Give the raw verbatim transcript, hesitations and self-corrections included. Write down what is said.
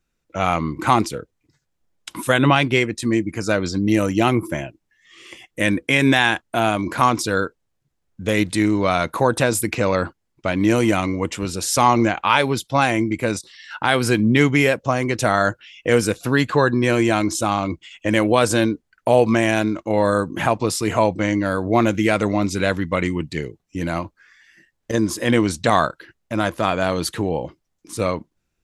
um, concert. A friend of mine gave it to me because I was a Neil Young fan. And in that um, concert, they do uh, Cortez the Killer by Neil Young, which was a song that I was playing because I was a newbie at playing guitar. It was a three chord Neil Young song, and it wasn't Old Man or Helplessly Hoping or one of the other ones that everybody would do, you know, and, and it was dark. And I thought that was cool. So